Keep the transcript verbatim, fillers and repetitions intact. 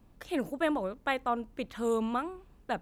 เห็นครูเปงบอกว่าไปตอนปิดเทอมมั้งแบบ